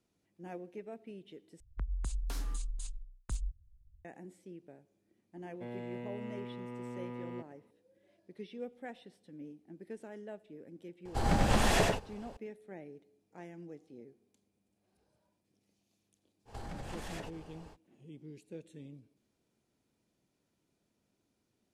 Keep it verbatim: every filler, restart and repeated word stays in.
And I will give up Egypt to and Seba, and I will give you whole nations to save your life, because you are precious to me, and because I love you and give you all. Do not be afraid, I am with you. Second reading, Hebrews thirteen.